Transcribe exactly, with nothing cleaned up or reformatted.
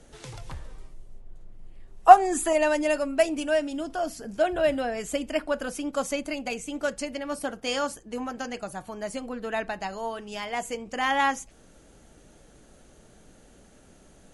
once de la mañana con veintinueve minutos, dos nueve nueve, seis tres cuatro cinco, seis tres cinco. Che, tenemos sorteos de un montón de cosas. Fundación Cultural Patagonia, las entradas